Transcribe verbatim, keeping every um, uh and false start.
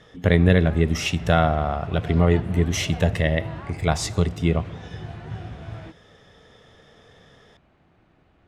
prendere la via d'uscita, la prima via d'uscita, che è il classico ritiro.